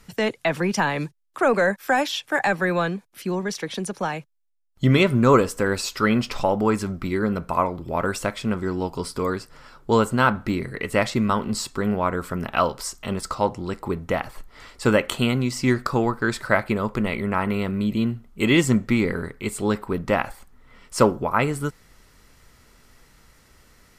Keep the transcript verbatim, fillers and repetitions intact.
it every time. Kroger, fresh for everyone. Fuel restrictions apply. You may have noticed there are strange tall boys of beer in the bottled water section of your local stores. Well, it's not beer. It's actually mountain spring water from the Alps, and it's called Liquid Death. So that can you see your coworkers cracking open at your nine a.m. meeting? It isn't beer, it's Liquid Death. So why is this